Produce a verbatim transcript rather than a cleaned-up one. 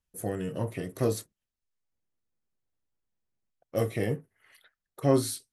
California. Okay, because okay, because